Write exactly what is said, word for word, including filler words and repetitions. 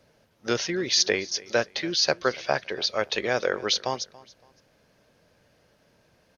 The theory states that two separate factors are together responsible.